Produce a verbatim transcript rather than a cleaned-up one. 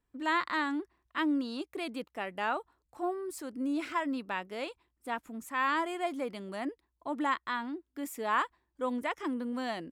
ब्ला आं आंनि क्रेडिट कार्डआव खम सुतनि हारनि बागै जाफुंसारै रायज्लायदोंमोन अब्ला आं गोसोआ रंजाखांदोंमोन।